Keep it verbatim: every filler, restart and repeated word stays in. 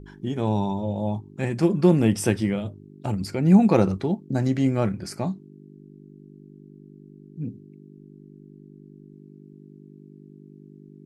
いいなぁ。え、ど、どんな行き先があるんですか？日本からだと何便があるんですか？うん。